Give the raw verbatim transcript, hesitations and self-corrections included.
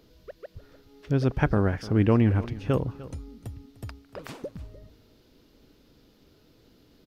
There's a pepper Rex that we don't even have to kill.